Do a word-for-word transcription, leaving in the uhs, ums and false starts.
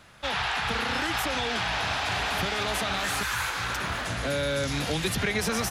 drei zu null für Lausanne. Ähm, und jetzt bringen sie es